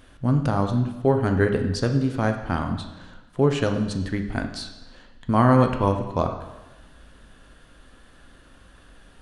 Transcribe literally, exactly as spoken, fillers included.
one thousand four hundred seventy-five pounds, four shillings and three pence. Tomorrow at twelve o'clock.